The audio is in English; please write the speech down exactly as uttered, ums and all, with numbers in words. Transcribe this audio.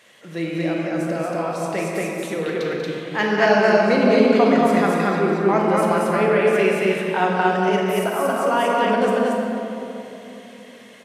the, the um, staff state, state security. And uh, many, many comments have come on this one. Ray Ray says, um, it sounds like the minister